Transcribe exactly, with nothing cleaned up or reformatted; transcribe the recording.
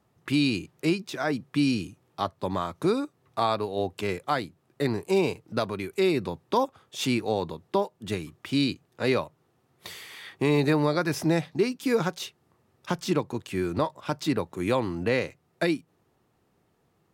ピーエイチアイピー アットマーク アールオーケーアイエヌエーダブリューエー ドット シーオー ドット ジェーピー はいよ、えー、電話がですね ゼロきゅうはち はちろくきゅう はちろくよんゼロ はい